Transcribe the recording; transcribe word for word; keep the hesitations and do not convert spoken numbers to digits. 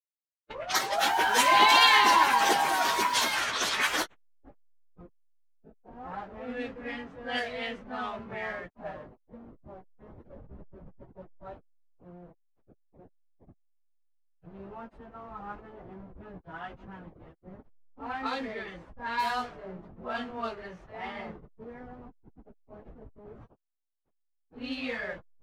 There is no miracle. You want to know how many immigrants died trying to get this? Hundreds, thousands. When will this end? Fear.